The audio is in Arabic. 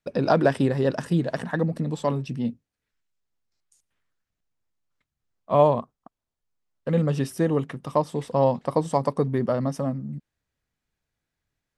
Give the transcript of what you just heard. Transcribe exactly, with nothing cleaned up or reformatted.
اللي قبل الاخيره هي الاخيره، اخر حاجه ممكن يبصوا على الجي بي اي. اه، كان الماجستير والتخصص، اه التخصص اعتقد بيبقى مثلا